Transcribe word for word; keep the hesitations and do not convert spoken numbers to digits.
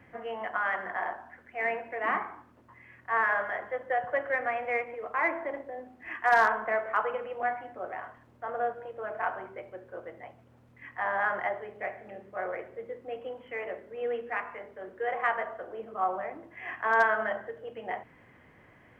working on uh, preparing for that. Um, just a quick reminder to our citizens, um, there are probably going to be more people around. Some of those people are probably sick with COVID nineteen um, as we start to move forward. So just making sure to really practice those good habits that we have all learned. Um, so keeping that